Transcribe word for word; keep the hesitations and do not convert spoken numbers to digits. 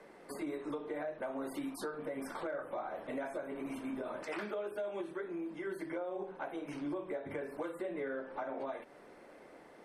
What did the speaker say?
See it looked at, and I want to see certain things clarified, and that's how I think it needs to be done. And even though something was written years ago, I think it needs to be looked at because what's in there I don't like.